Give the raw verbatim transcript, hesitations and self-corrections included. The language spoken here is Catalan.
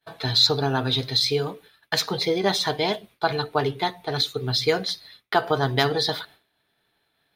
L'impacte sobre la vegetació es considera sever per la qualitat de les formacions que poden veure's afectades.